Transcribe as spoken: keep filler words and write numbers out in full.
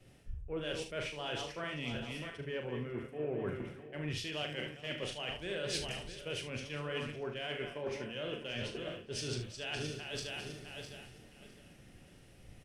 or that specialized training to be able to move forward. And when you see like a campus like this, especially when it's generated towards agriculture and the other things, this is exactly, exactly, exactly